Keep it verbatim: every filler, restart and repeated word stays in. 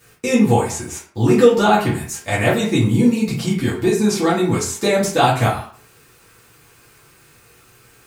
Invoices, legal documents, and everything you need to keep your business running with Stamps dot com.